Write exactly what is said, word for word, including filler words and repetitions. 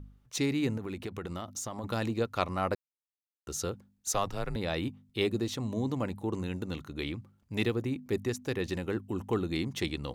ചെരി എന്ന് വിളിക്കപ്പെടുന്ന സമകാലിക കർണാടക സദസ്സ് സാധാരണയായി ഏകദേശം മൂന്ന് മണിക്കൂർ നീണ്ടുനിൽക്കുകയും നിരവധി വ്യത്യസ്ത രചനകൾ ഉൾക്കൊള്ളുകയും ചെയ്യുന്നു.